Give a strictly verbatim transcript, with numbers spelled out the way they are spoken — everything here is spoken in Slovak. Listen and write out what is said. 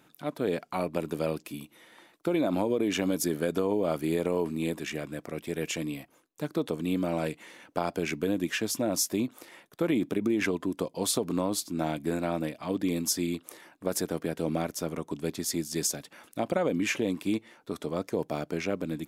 A to je Albert Veľký, ktorý nám hovorí, že medzi vedou a vierou nie je žiadne protirečenie. Tak toto vnímal aj pápež Benedikt šestnásty, ktorý priblížil túto osobnosť na generálnej audiencii dvadsiateho piateho marca v roku dvetisícdesať. A práve myšlienky tohto veľkého pápeža Benedikta